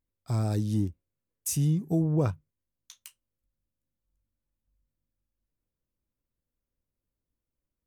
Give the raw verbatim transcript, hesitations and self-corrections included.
ààyè tí ó wà.